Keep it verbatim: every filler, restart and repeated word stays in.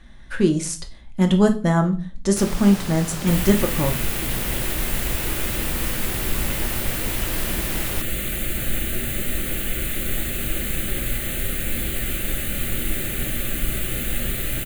priest, and with them disappointments and difficulties.